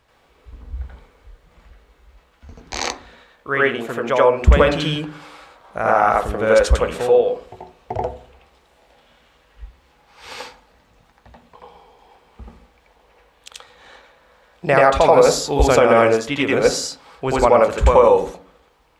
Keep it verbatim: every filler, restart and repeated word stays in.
Reading from John twenty, uh, from verse twenty-four. Now Thomas, also known as Didymus, was one of the twelve.